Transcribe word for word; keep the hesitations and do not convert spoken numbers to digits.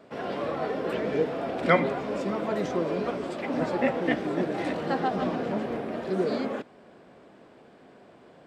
Non. C'est même pas des choses. Hein.